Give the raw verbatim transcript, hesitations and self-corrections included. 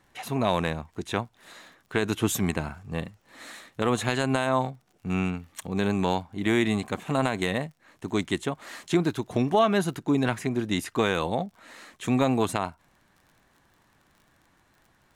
계속 나오네요. 그렇죠? 그래도 좋습니다. 네. 여러분 잘 잤나요? 음, 오늘은 뭐 일요일이니까 편안하게 듣고 있겠죠? 지금도 공부하면서 듣고 있는 학생들도 있을 거예요. 중간고사.